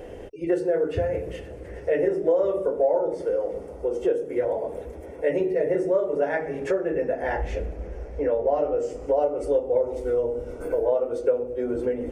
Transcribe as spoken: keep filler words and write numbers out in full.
He just never changed. And his love for Bartlesville was just beyond. And he and his love was act. He turned it into action. You know, a lot of us, a lot of us love Bartlesville. A lot of us don't do as many